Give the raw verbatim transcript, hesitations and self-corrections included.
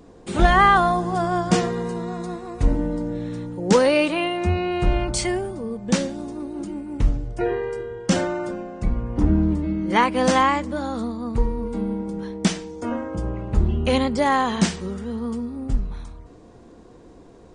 Flower waiting to bloom like a light bulb in a dark room.